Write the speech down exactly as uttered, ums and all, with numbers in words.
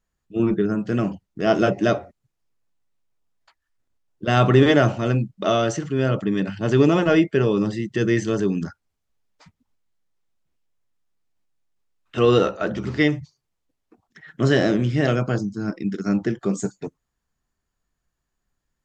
Muy interesante, ¿no? La, la, la, la primera, vale, a decir primera, la primera. La segunda me la vi, pero no sé si te dice la segunda. Pero ah, yo creo que, no sé, a mí en general me parece interesa- interesante el concepto.